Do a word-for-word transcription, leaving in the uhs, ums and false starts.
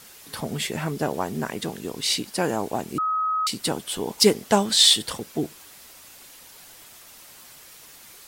同学他们在玩哪一种游戏，再来玩一游戏叫做剪刀石头布。